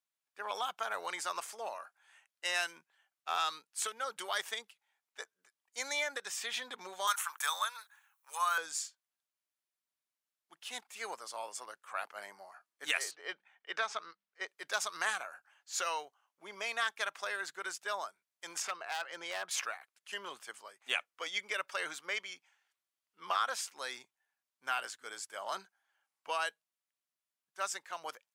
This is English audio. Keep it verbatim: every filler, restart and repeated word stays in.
They're a lot better when he's on the floor. And um, so, no, do I think that in the end, the decision to move on from Dylan was, we can't deal with this, all this other crap anymore. It, yes. It, it, it, doesn't, it, it doesn't matter. So we may not get a player as good as Dylan in some ab, in the abstract, cumulatively. Yeah. But you can get a player who's maybe modestly not as good as Dylan, but doesn't come with